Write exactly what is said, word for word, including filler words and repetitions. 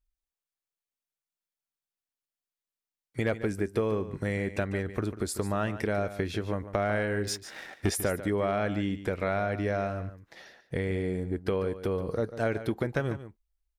Mira, pues de todo, eh, también por supuesto Minecraft, Age of Empires, Stardew Valley, Terraria, eh, de todo, de todo. A, a ver, tú cuéntame